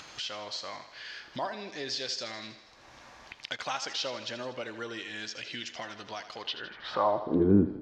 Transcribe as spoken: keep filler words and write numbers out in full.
show. So Martin is just um, a classic show in general, but it really is a huge part of the Black culture. So it is.